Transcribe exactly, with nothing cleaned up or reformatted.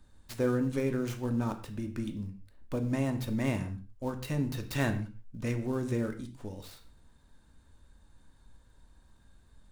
Their invaders were not to be beaten, but man to man, or ten to ten, they were their equals.